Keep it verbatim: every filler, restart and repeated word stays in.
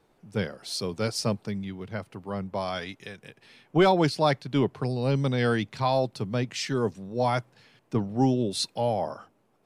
there. So that's something you would have to run by. We always like to do a preliminary call to make sure of what the rules are